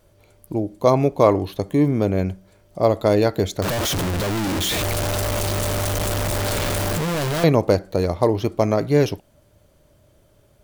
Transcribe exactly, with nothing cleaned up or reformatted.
Luukkaan mukaan luvusta kymmenen, alkaen jakeesta kaksikymmentäviisi. Lainopettaja halusi panna Jeesuksen